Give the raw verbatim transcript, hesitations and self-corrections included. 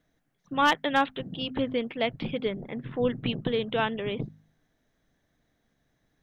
smart enough to keep his intellect hidden and fool people into underestimating